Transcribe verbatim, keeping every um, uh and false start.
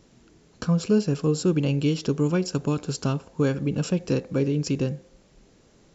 counsellors have also been engaged to provide support to staff who have been affected by the incident